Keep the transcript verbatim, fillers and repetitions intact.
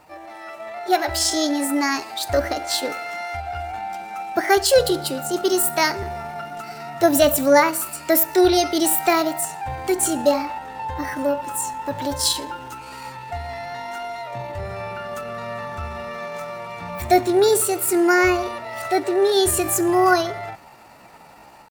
Я вообще не знаю, что хочу. Похочу чуть-чуть и перестану. То взять власть, то стулья переставить, то тебя похлопать по плечу. В тот месяц май, в тот месяц мой